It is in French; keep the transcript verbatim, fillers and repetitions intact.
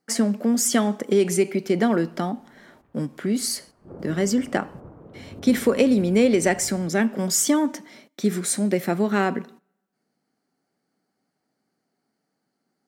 actions conscientes et exécutées dans le temps ont plus de résultats. Qu'il faut éliminer les actions inconscientes qui vous sont défavorables.